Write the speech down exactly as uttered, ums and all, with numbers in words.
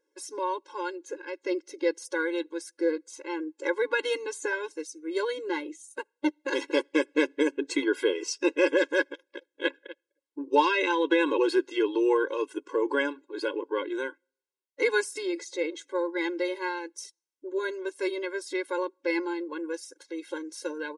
small pond, I think, to get started was good. And everybody in the South is really nice. To your face. Why Alabama? Was it the allure of the program? Was that what brought you there? It was the exchange program. They had one with the University of Alabama and one with Cleveland. So that